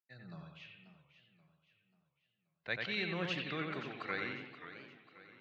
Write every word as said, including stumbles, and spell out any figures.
Ночь. Такие ночи только в Украине.